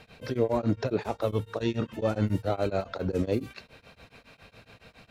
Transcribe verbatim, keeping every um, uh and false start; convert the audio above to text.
تستطيع أن تلحق بالطير وأنت على قدميك.